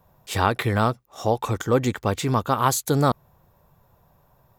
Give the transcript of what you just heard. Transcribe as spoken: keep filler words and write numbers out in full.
ह्या खिणाक हो खटलो जिखपाची म्हाका आस्त ना.